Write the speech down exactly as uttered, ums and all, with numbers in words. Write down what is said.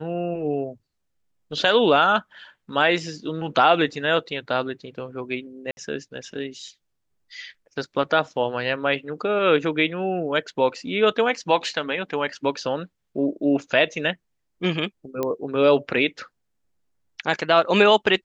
no, no celular, mas no tablet, né? Eu tinha tablet, então eu joguei nessas, nessas, nessas plataformas, né? Mas nunca joguei no Xbox. E eu tenho um Xbox também, eu tenho um Xbox One, o, o Fat, né? Uhum. O meu, o meu é o preto. Ah, que da hora. O meu é o preto